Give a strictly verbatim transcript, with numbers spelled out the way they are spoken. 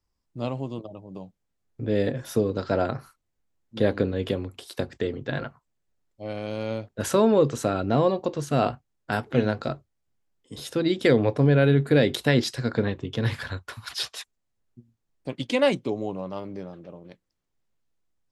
なるほど、なるほど。で、そう、だから、キラうん。君の意見も聞きたくて、みたいな。へえ。だそう思うとさ、なおのことさ、あ、やっぱうん。りなんか、人に意見を求められるくらい期待値高くないといけないかなと思っちゃって。そのいけないと思うのはなんでなんだろうね。